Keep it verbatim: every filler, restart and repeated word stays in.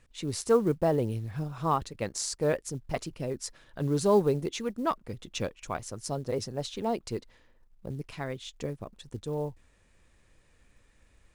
She was still rebelling in her heart against skirts and petticoats, and resolving that she would not go to church twice on Sundays unless she liked it, when the carriage drove up to the door.